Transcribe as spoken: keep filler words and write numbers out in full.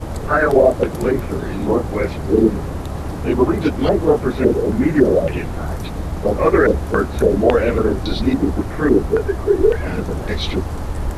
Hiawatha Glacier in northwest Oregon. They believe it might represent a meteorite impact, but other experts say more evidence is needed to prove that the crater has an extra